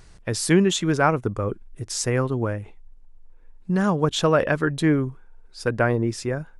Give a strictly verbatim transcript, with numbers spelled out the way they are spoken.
As soon as she was out of the boat, it sailed away. "Now what shall I ever do?" said Dionysia.